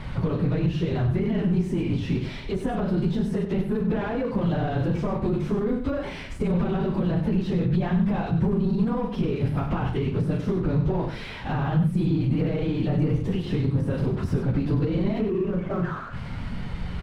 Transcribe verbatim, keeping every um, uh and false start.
quello che va in scena venerdì sedici e sabato diciassette febbraio con la The Trouble Troupe. Stiamo parlando con l'attrice Bianca Bonino, che fa parte di questa troupe, un po', anzi direi la direttrice di questa troupe, se ho capito bene. Sì, lo so.